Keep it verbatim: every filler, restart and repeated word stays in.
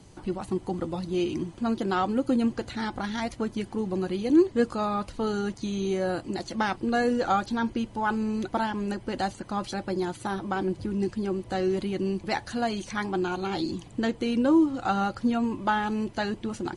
ពីវត្តសង្គមរបស់យើងក្នុងចំណោមនោះគឺខ្ញុំគិតថាប្រហែលធ្វើជាគ្រូបង្រៀនឬក៏ធ្វើជាអ្នកច្បាប់នៅឆ្នាំពីរពាន់ប្រាំនៅពេលដែលសាកលវិទ្យាល័យបញ្ញាសាស្ត្របានបញ្ជូននឹងខ្ញុំទៅរៀនវគ្គខ្លីខាងបណ្ណាល័យនៅទីនោះខ្ញុំបានទៅទស្សន